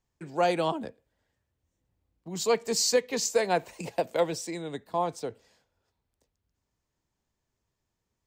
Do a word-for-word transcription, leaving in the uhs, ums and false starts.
right on it. It was like the sickest thing I think I've ever seen in a concert.